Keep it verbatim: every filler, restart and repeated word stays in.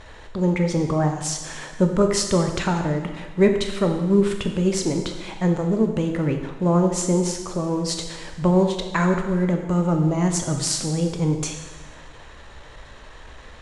Splinters and glass. The bookstore tottered, ripped from roof to basement, and the little bakery, long since closed, bulged outward above a mass of slate and tin.